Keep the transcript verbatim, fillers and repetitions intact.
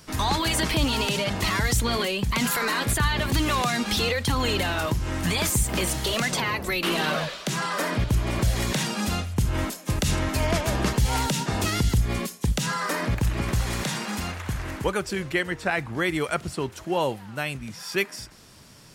Always opinionated, Paris Lilly, and from outside of the norm, Peter Toledo. This is Gamertag Radio. Welcome to Gamertag Radio, episode twelve ninety-six.